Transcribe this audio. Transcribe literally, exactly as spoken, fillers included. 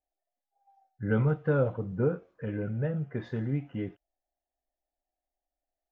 Le moteur de est le même que celui qui est